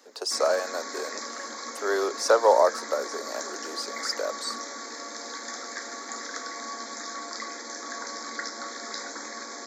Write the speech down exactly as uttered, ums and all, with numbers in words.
to cyanidin through several oxidizing and reducing steps.